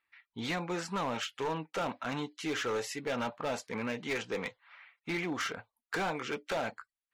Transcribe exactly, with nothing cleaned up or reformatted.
Я бы знала, что он там, а не тешила себя напрасными надеждами. Илюша, как же так?